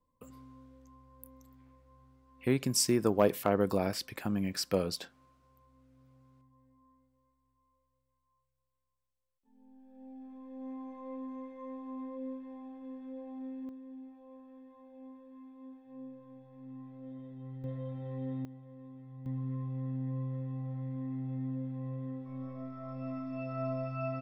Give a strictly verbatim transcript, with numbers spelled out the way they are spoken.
Here you can see the white fiberglass becoming exposed.